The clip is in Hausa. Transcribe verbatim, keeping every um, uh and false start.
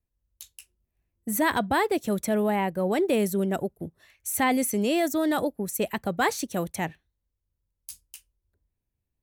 Za a ba da kyautar waya ga wanda ya zo na uku. Salisu ne ya zo na uku sai aka ba shi kyautar.